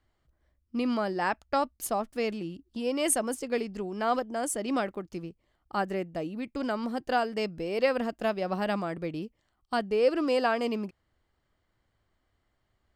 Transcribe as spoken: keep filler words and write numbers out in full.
ನಿಮ್ಮ ಲ್ಯಾಪ್‌ಟಾಪ್ ಸಾಫ್ಟ್‌ವೇರ್‌ಲಿ ಏನೇ ಸಮಸ್ಯೆಗಳಿದ್ರೂ ನಾವದ್ನ ಸರಿ ಮಾಡ್ಕೊಡ್ತೀವಿ. ಆದ್ರೆ ದಯ್ವಿಟ್ಟು ನಮ್ಹತ್ರ ಅಲ್ದೇ ಬೇರೇವ್ರ್ ಹತ್ರ ವ್ಯವಹಾರ ಮಾಡ್ಬೇಡಿ. ಆ ದೇವ್ರ್ ಮೇಲಾಣೆ ನಿಮ್ಗೆ.